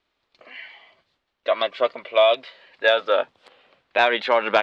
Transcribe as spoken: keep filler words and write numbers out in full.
got my truck unplugged. There's a battery charger back